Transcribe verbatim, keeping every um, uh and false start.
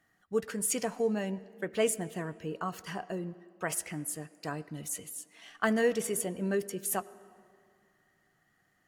would consider hormone replacement therapy after her own breast cancer diagnosis. I know this is an emotive sub